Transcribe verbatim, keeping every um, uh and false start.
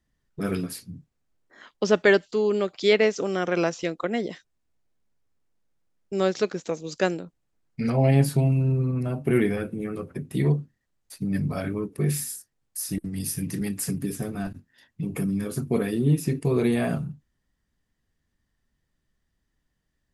la relación. O sea, pero tú no quieres una relación con ella. No es lo que estás buscando. No es una prioridad ni un objetivo, sin embargo, pues si mis sentimientos empiezan a encaminarse por ahí, sí podría